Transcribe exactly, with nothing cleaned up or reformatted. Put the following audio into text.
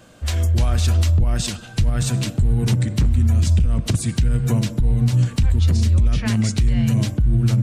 Washa, washa, washa kikoro kitungi na strap usitoe kwa mkono. Niko kwenye club na mademu na wakula.